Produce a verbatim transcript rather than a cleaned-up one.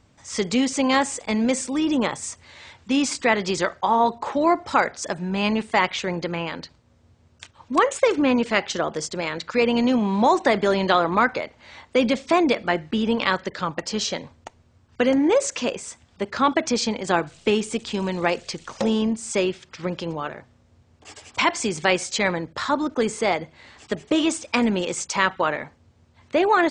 seducing us, and misleading us. These strategies are all core parts of manufacturing demand. Once they've manufactured all this demand, creating a new multi-billion dollar market, they defend it by beating out the competition. But in this case, the competition is our basic human right to clean, safe drinking water. Pepsi's vice chairman publicly said, "The biggest enemy is tap water." They want